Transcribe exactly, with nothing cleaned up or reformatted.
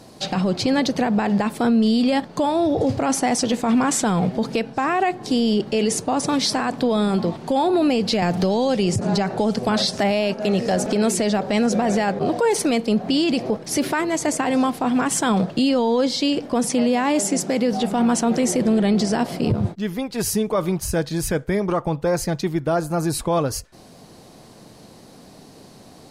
A rotina de trabalho da família com o processo de formação, porque para que eles possam estar atuando como mediadores, de acordo com as técnicas, que não seja apenas baseado no conhecimento empírico, se faz necessário uma formação. E hoje, conciliar esses períodos de formação tem sido um grande desafio. De vinte e cinco a vinte e sete de setembro acontecem atividades nas escolas.